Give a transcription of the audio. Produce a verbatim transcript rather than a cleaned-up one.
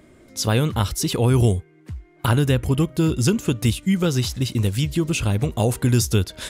zweiundachtzig Euro. Alle der Produkte sind für dich übersichtlich in der Videobeschreibung aufgelistet.